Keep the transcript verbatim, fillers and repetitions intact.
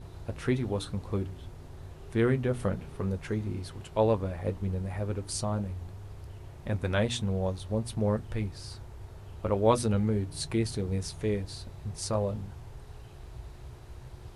a treaty was concluded, very different from the treaties which Oliver had been in the habit of signing, and the nation was once more at peace, but it was in a mood scarcely less fierce and sullen.